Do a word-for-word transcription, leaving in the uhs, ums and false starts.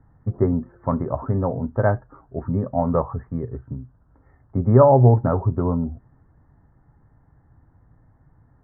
items van die agenda onttrek of nie aandag gegee is nie. Die D A word nou gedwing